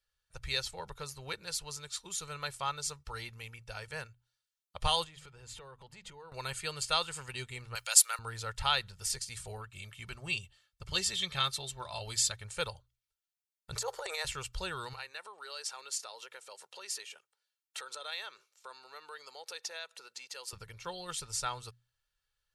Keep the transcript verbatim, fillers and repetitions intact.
the P S four because The Witness was an exclusive and my fondness of Braid made me dive in. Apologies for the historical detour. When I feel nostalgia for video games, my best memories are tied to the sixty-four, GameCube, and Wii. The PlayStation consoles were always second fiddle. Until playing Astro's Playroom, I never realized how nostalgic I felt for PlayStation. Turns out I am. From remembering the multi-tap, to the details of the controllers, to the sounds of